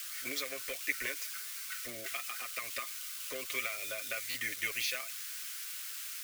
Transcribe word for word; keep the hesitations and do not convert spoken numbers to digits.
nous avons porté plainte pour attentat contre la, la, la vie de, de Richard.